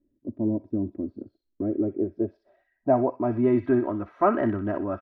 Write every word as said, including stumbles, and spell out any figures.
a follow-up sales process, right? Like if this now what my V A is doing on the front end of networking